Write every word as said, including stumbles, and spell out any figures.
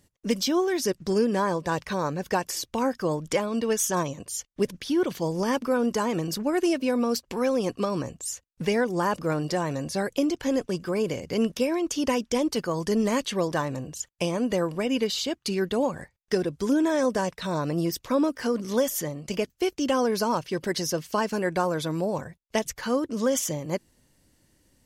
The jewelers at Blue Nile dot com have got sparkle down to a science with beautiful lab-grown diamonds worthy of your most brilliant moments. Their lab-grown diamonds are independently graded and guaranteed identical to natural diamonds, and they're ready to ship to your door. Go to Blue Nile dot com and use promo code LISTEN to get fifty dollars off your purchase of five hundred dollars or more. That's code LISTEN at